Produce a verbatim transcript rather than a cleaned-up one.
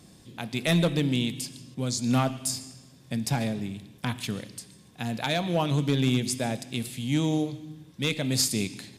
at the end of the meet was not entirely accurate. And I am one who believes that if you make a mistake,